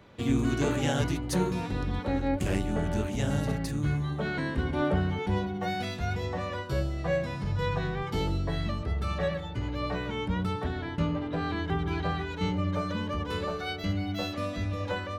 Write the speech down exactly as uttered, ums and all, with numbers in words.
Caillou de rien du tout, caillou de rien du tout.